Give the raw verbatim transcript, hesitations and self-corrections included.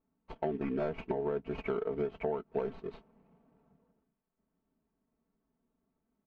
on the National Register of Historic Places.